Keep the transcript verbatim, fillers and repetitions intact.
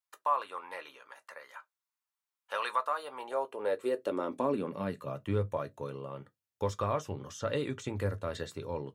paljon neliömetrejä. He olivat aiemmin joutuneet viettämään paljon aikaa työpaikoillaan, koska asunnossa ei yksinkertaisesti ollut